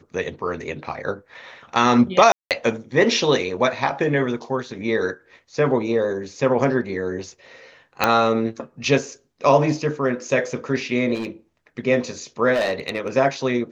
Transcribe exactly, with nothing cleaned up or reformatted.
the emperor and the empire. Um, yeah. But eventually, what happened over the course of year, several years, several hundred years, um, just all these different sects of Christianity began to spread, and it was actually